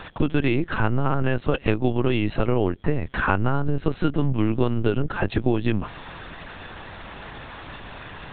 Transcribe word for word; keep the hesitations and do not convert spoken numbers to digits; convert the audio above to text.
식구들이 가나안에서 애굽으로 이사를 올 때 가나안에서 쓰던 물건들은 가지고 오지 마.